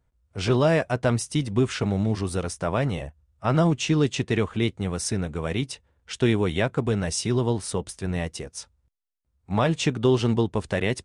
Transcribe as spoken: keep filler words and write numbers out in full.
Желая отомстить бывшему мужу за расставание, она учила четырехлетнего сына говорить, что его якобы насиловал собственный отец. Мальчик должен был повторять